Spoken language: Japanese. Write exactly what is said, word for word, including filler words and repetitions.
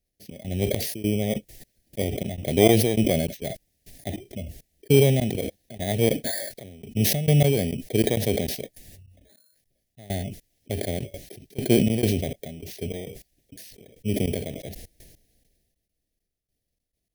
あの、昔の、えっと、なんか、銅像みたいなやつがあって、空欄なんだけど、あの、あれ、に、さんねんまえぐらいに取り返されたんですよ。はい。だから、結局、見る日だったんですけど、見てみたかったです。